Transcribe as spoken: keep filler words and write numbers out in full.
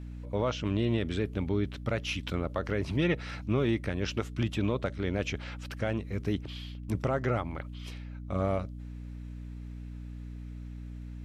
ваше мнение обязательно будет прочитано, по крайней мере, ну и, конечно, вплетено так или иначе в ткань этой программы.